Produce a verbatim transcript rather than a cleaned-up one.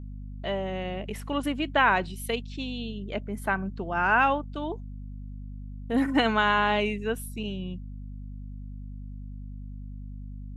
É, exclusividade, sei que é pensar muito alto, mas assim,